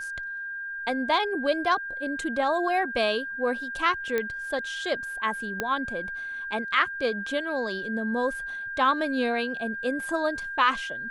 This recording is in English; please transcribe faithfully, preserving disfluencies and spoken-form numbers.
next, and then went up into Delaware Bay, where he captured such ships as he wanted, and acted generally in the most domineering and insolent fashion.